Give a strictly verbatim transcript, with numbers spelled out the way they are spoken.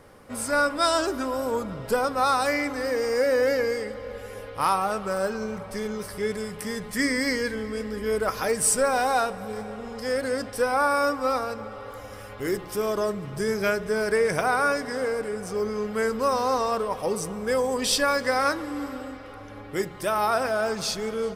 زمان قدام عينيك عملت الخير كتير من غير حساب من غير تمن، اترد غدر هاجر ظلم نار حزن وشجن، بتعاشر